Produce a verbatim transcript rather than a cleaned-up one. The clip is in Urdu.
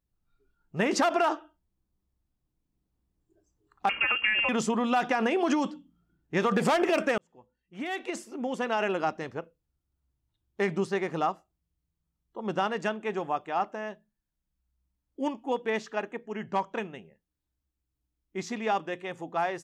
نہیں چھپ رہا. رسول اللہ کیا نہیں موجود؟ یہ تو ڈیفینڈ کرتے ہیں اس کو. یہ کس منہ سے نعرے لگاتے ہیں پھر ایک دوسرے کے خلاف؟ تو میدان جنگ کے جو واقعات ہیں ان کو پیش کر کے پوری ڈاکٹرن نہیں ہے. اسی لیے آپ دیکھیں فقہائے